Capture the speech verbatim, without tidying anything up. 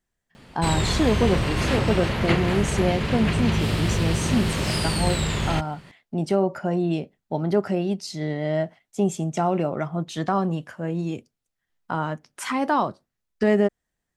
呃，是或者不是，或者给你一些更具体的一些细节，然后呃，你就可以我们就可以一直进行交流，然后直到你可以，呃，猜到对对。